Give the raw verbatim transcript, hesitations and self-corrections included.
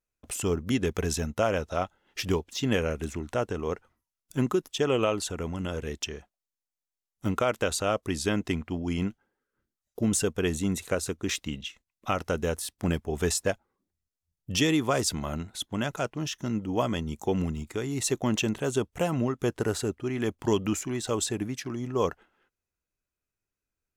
absorbit de prezentarea ta și de obținerea rezultatelor, încât celălalt să rămână rece. În cartea sa, Presenting to Win, Cum să prezinți ca să câștigi, arta de a-ți spune povestea, Jerry Weissman spunea că atunci când oamenii comunică, ei se concentrează prea mult pe trăsăturile produsului sau serviciului lor